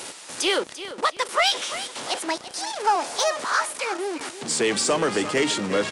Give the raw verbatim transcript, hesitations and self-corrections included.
Dude, dude, what the freak? It's my evil imposter! Save summer vacation with